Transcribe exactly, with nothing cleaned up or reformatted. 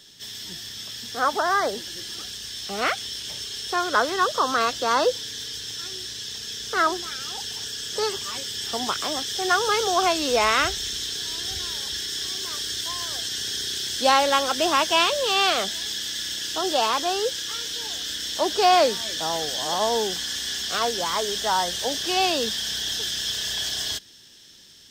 Ngọc ơi. Hả? Sao đậu với nón còn mạc vậy? Không. Cái... Không phải hả? Cái nón mới mua hay gì vậy? Giờ là Ngọc đi thả cá nha. Con dạ đi. Ok. Trời ơi. Ai dạ vậy trời. Ok.